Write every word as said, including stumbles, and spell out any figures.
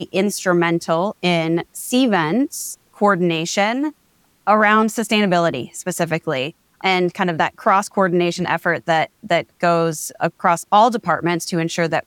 instrumental in Cvent's coordination around sustainability specifically, and kind of that cross-coordination effort that that goes across all departments to ensure that